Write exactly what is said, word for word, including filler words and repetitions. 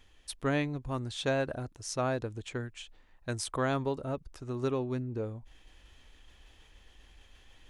sprang upon the shed at the side of the church, and scrambled up to the little window.